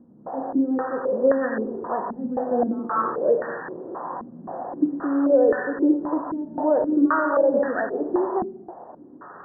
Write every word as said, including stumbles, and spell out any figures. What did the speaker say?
I feel like it's very, like, everything about it, like, you see, like, if this is what my way, like, if you